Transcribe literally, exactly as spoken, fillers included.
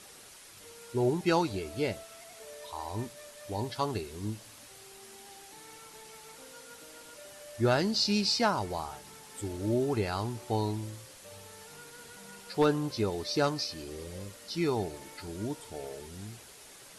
龙标野宴，唐·王昌龄。缘溪下晚足凉风，春酒相携旧竹丛。